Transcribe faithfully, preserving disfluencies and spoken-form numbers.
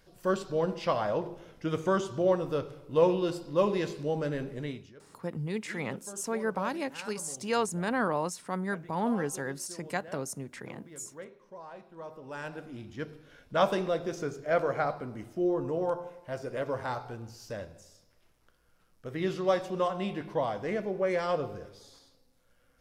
firstborn child to the firstborn of the lowliest, lowliest woman in, in Egypt. Quit nutrients. So your body actually steals minerals from your bone reserves to get those nutrients. A great cry throughout the land of Egypt. Nothing like this has ever happened before, nor has it ever happened since. But the Israelites will not need to cry. They have a way out of this.